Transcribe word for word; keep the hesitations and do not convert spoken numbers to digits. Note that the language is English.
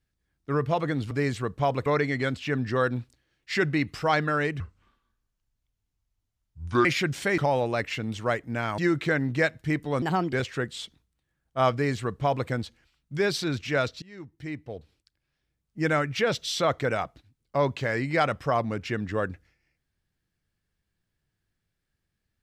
The Republicans, these Republicans voting against Jim Jordan, should be primaried. They should face call elections right now. You can get people in the districts of these Republicans. This is just you people. You know, just suck it up. Okay, you got a problem with Jim Jordan.